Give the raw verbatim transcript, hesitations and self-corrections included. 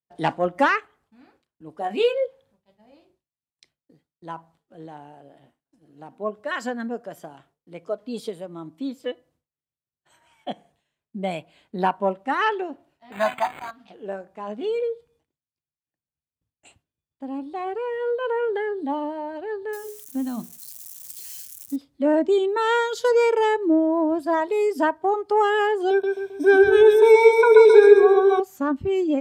la polka, ¿Mm? Lucadil, la, la, la polka, je n'aime que ça. Les cotiches, je m'en fiche. Mais la polka, le, le, le caril, mais non. Le dimanche des rameaux, à les à Pontoise, s'enfuyaient